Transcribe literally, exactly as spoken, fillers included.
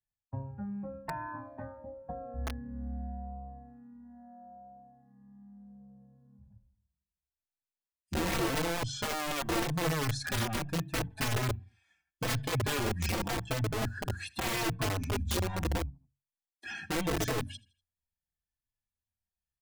se dlouho zkrátit ty, jaký byl v životě bych chtěl prožít znovu.